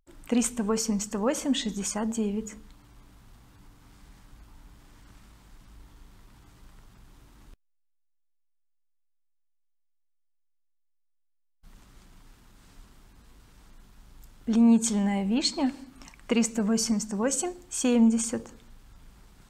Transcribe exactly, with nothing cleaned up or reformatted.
триста восемьдесят восемь шестьдесят девять, пленительная вишня триста восемьдесят восемь семьдесят,